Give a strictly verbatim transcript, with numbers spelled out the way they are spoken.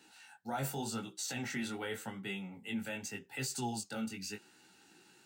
Rifles are centuries away from being invented. Pistols don't exist.